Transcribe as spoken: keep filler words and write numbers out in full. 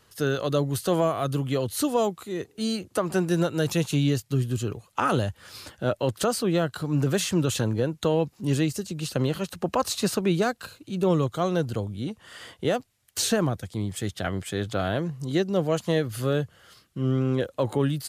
od Augustowa, a drugie od Suwałk i tamtędy na, najczęściej jest dość duży ruch. Ale od czasu, jak weszliśmy do Schengen, to jeżeli chcecie gdzieś tam jechać, to popatrzcie sobie, jak idą lokalne drogi. Ja trzema takimi przejściami przejeżdżałem. Jedno właśnie w mm, okolicy